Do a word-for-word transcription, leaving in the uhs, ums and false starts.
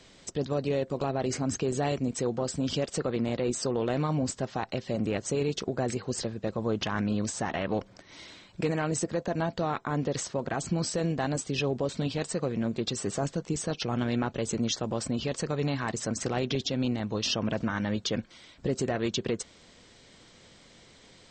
Predvodio je poglavar islamske zajednice u Bosni i Hercegovini Reisul Ulema Mustafa Efendija Cerić u Gazi Husrevbegovoj džamiji u Sarajevu. Generalni sekretar NATO-a Anders Fogh Rasmussen danas stiže u Bosnu i Hercegovinu gdje će se sastati sa članovima predsjedništva Bosne i Hercegovine Harisom Silajdžićem i Nebojšom Radmanovićem. Predsjedavajući predsjedništva